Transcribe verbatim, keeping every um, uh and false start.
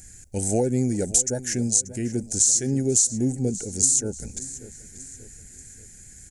Avoiding the obstructions gave it the sinuous movement of a serpent.